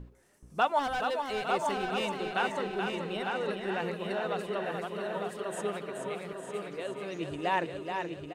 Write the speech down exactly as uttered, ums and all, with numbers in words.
Vamos a darle vamos a, eh, vamos seguimiento a tanto al cumplimiento de, de la recogida de basura por parte de las soluciones que se vienen de vigilar, vigilar, vigilar.